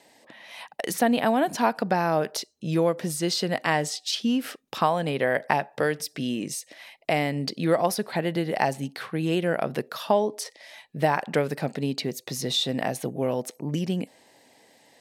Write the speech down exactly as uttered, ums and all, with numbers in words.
Sunny, I want to talk about your position as chief pollinator at Burt's Bees. And you are also credited as the creator of the cult that drove the company to its position as the world's leading